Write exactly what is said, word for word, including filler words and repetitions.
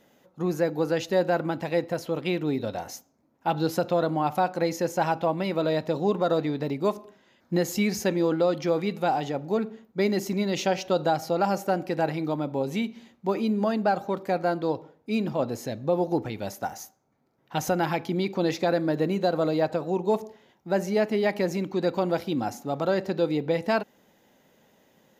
روز گذشته در منطقه تصورغی روی داده است. عبدالستار موفق رئیس صحت عامه ولایت غور به رادیو دری گفت نصیر، سمیع الله، جاوید و عجبگل بین سنین شش تا ده ساله هستند که در هنگام بازی با این ماین برخورد کردند و این حادثه به وقوع پیوسته است. حسن حکیمی، کنشگر مدنی در ولایت غور گفت وضعیت یک از این کودکان وخیم است و برای تداوی بهتر